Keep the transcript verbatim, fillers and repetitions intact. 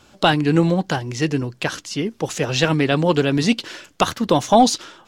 de nos montagnes et de nos quartiers pour faire germer l'amour de la musique partout en France.